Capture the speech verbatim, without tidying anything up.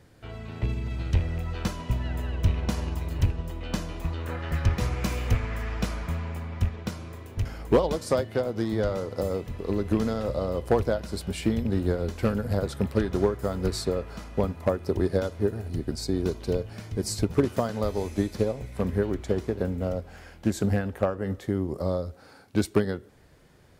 Well, it looks like uh, the uh, uh, Laguna uh, fourth axis machine, the uh, turner, has completed the work on this uh, one part that we have here. You can see that uh, it's to a pretty fine level of detail. From here we take it and uh, do some hand carving to uh, just bring it